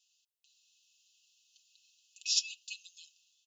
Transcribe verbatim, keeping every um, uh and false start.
Слушай ты меня.